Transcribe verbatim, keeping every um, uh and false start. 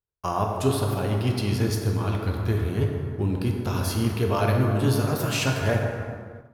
آپ جو صفائی کی چیزیں استعمال کرتے ہیں ان کی تاثیر کے بارے میں مجھے ذرا سا شک ہے۔